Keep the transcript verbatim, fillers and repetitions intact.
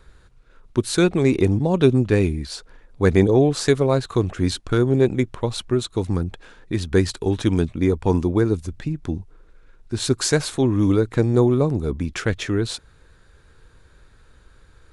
But certainly in modern days, when in all civilized countries permanently prosperous government is based ultimately upon the will of the people, the successful ruler can no longer be treacherous